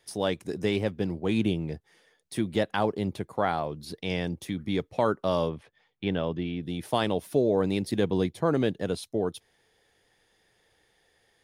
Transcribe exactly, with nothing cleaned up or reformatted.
It's like they have been waiting to get out into crowds and to be a part of, you know, the the Final Four in the N C double A tournament at a sports